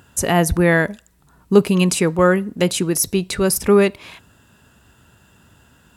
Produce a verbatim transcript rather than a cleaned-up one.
as we're looking into your word, that you would speak to us through it.